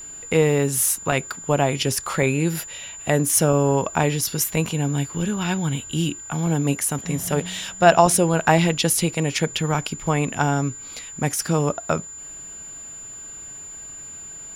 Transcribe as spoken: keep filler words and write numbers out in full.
is like what I just crave. And so I just was thinking, I'm like, what do I want to eat? I want to make something. Mm-hmm. So, but also when I had just taken a trip to Rocky Point, um, Mexico, uh,